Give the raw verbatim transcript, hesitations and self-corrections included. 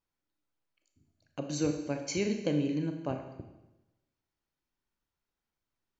обзор квартиры томилино парк.